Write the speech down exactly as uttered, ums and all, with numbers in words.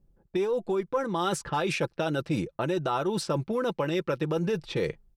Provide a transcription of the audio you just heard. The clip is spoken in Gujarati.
તેઓ કોઈપણ માંસ ખાઈ શકતા નથી અને દારૂ સંપૂર્ણપણે પ્રતિબંધિત છે.